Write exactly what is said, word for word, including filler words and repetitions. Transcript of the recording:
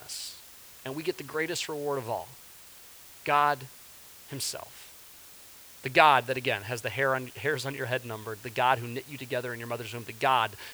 us. And we get the greatest reward of all, God himself. The God that, again, has the hair on, hairs on your head numbered, the God who knit you together in your mother's womb, the God